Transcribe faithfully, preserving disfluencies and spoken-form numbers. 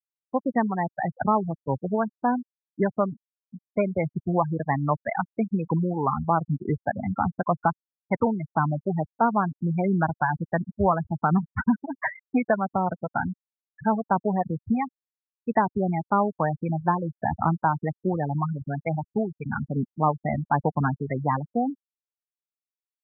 tosi semmoinen, että, että rauhoittuu puhuessaan, jos on tendeenssi puhua hirveän nopeasti, niin kuin mulla on varsinkin ystävien kanssa, koska he tunnistaa mun puhetavan, niin he ymmärtää sitten puolesta sanotta, mitä mä tarkoitan. Rauhoittaa puherytmiä, pitää pieniä taukoja siinä välissä, että antaa sille kuulijalle mahdollisuuden tehdä tulkinnan sen lauseen tai kokonaisuuden jälkeen.